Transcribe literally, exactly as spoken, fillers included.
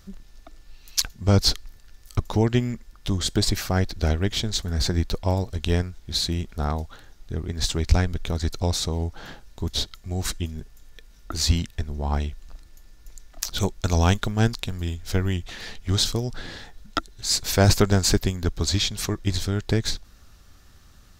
but according to specified directions, when I set it to all again, you see now they're in a straight line because it also could move in Z and Y. So an align command can be very useful. It's faster than setting the position for each vertex.